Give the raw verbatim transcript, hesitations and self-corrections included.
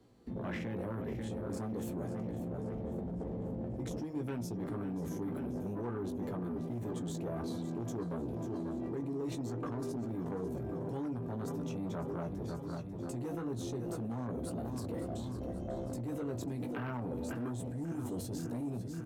Our shared heritage is under threat. Extreme events are becoming more frequent, and water is becoming either too scarce or too abundant. Regulations are constantly evolving, calling upon us to change our practice. Together, let's shape tomorrow's landscapes. Together, let's make ours the most beautiful, sustainable.